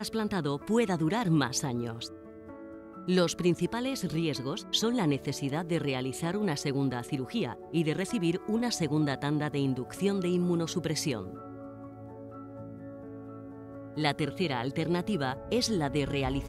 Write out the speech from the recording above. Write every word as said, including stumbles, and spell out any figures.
trasplantado pueda durar más años. Los principales riesgos son la necesidad de realizar una segunda cirugía y de recibir una segunda tanda de inducción de inmunosupresión. La tercera alternativa es la de realizar